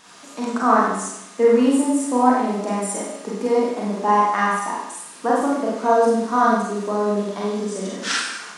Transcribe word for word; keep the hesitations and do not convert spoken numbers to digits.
And cons. The reasons for and against it, the good and the bad aspects. Let's look at the pros and cons before we make any decisions.